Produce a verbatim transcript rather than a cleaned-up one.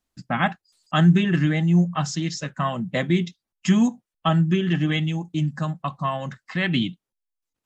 that unbilled revenue assets account debit to unbilled revenue income account credit.